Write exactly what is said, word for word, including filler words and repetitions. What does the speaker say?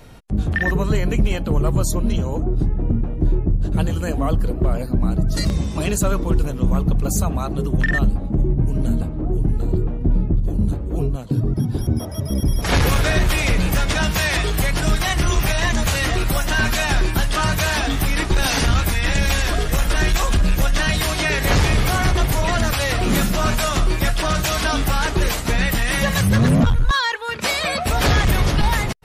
முத முதல்ல என்னைக்கு நீ என்கிட்ட லவ் சொன்னியோ அன்னில தான் என் வாழ்க்கை ரொம்ப அழகா மாறிச்சு. மைனஸாவே போயிட்டு இருந்த என்னோட வாழ்க்கை பிளஸ்ஸா மாறினது உன்னால உன்னால உன்னால உன்னால